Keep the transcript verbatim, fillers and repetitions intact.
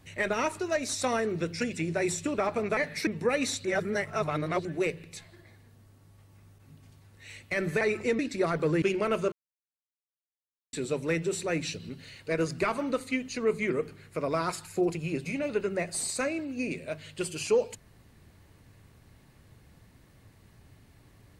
And after they signed the treaty, they stood up and they embraced the other of one another, wept. And they, in treaty, I believe, been one of the pieces of legislation that has governed the future of Europe for the last forty years. Do you know that in that same year, just a short